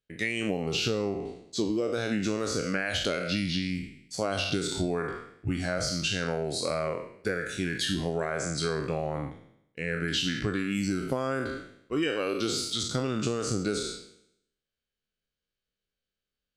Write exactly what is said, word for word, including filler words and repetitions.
the game, on the show. So we'd love to have you join us at mash.gg slash Discord. We have some channels uh, dedicated to Horizon Zero Dawn, and they should be pretty easy to find. But yeah, just, just come in and join us in the Discord.